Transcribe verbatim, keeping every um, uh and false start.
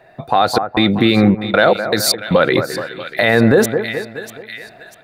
possibly being brought out by somebody. And this